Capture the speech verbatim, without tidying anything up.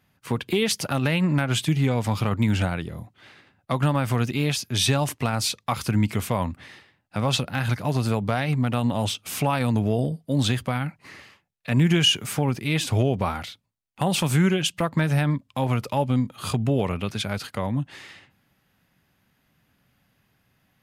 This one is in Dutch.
Voor het eerst alleen naar de studio van Groot Nieuws Radio. Ook nam hij voor het eerst zelf plaats achter de microfoon. Hij was er eigenlijk altijd wel bij, maar dan als fly on the wall, onzichtbaar. En nu dus voor het eerst hoorbaar. Hans van Vuren sprak met hem over het album Geboren, dat is uitgekomen.